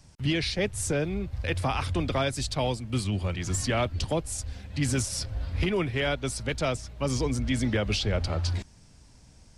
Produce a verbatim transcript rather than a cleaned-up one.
Wir schätzen etwa achtunddreißigtausend Besucher dieses Jahr, trotz dieses Hin und Her des Wetters, was es uns in diesem Jahr beschert hat.